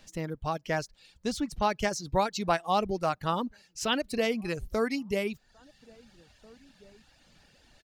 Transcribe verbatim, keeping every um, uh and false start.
Standard Podcast. This week's podcast is brought to you by Audible dot com. Sign up today and get a thirty-day